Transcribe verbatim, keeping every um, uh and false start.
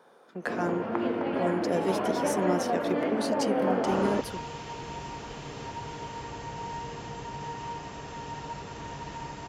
kann. Und, äh, wichtig ist immer, sich auf die positiven Dinge zu